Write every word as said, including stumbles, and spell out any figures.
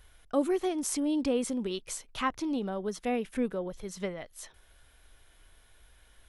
Over the ensuing days and weeks, Captain Nemo was very frugal with his visits.